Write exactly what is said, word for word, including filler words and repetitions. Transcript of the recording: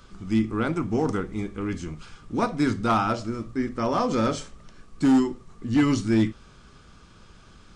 the render border in region. What this does, it allows us to use the